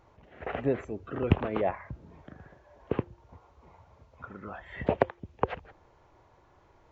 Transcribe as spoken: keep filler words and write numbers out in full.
Децл, кровь моя. Кровь.